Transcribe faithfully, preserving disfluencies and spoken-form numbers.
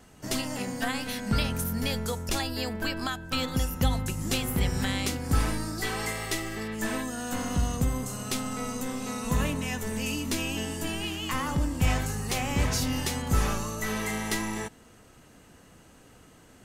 Next nigga playing with my feelings gon' be missing, man. Boy, never leave me. I will never let you go.